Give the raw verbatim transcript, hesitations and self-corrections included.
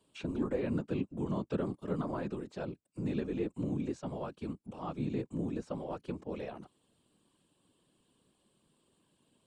സംഖ്യയുടെ എണ്ണത്തിൽ ഗുണോത്തരം ഋണമായതൊഴിച്ചാൽ നിലവിലെ മൂല്യസമവാക്യം ഭാവിയിലെ മൂല്യസമവാക്യം പോലെയാണ്.